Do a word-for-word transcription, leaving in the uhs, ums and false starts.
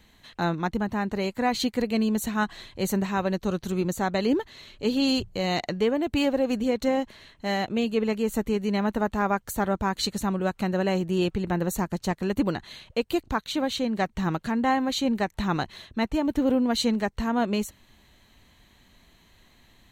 මතිමතාන්තර ඒකරාශී කර ගැනීම සහ ඒ සඳහා වන තොරතුරු විමසා බැලීම. එහි දෙවන පියවර විදිහට මේ ගෙවිලගේ සතියේදී නැවත වතාවක් සර්වපාක්ෂික සමුළුවක් ඇඳවලා එහිදී ඒ පිළිබඳව සාකච්ඡා කරලා තිබුණා. එක් එක් පක්ෂ වශයෙන් ගත්තාම, කණ්ඩායම් වශයෙන් ගත්තාම, මැති ඇමතිවරුන් වශයෙන් ගත්තාම මේ